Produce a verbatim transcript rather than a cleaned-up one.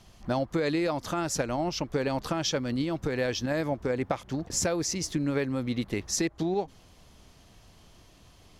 Ben, on peut aller en train à Sallanches, on peut aller en train à Chamonix, on peut aller à Genève, on peut aller partout. Ça aussi, c'est une nouvelle mobilité. C'est pour